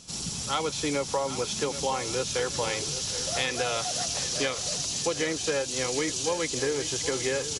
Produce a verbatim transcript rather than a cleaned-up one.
I would see no problem with still flying this airplane. And, uh, you know, what James said, you know, we what we can do is just go get